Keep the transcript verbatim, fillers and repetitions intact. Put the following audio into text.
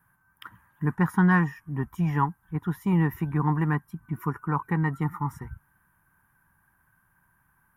Le personnage de Ti-Jean est aussi une figure emblématique du folklore canadien-français.